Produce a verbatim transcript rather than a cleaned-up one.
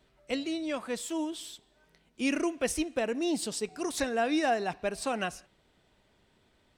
El niño Jesús irrumpe sin permiso, se cruza en la vida de las personas.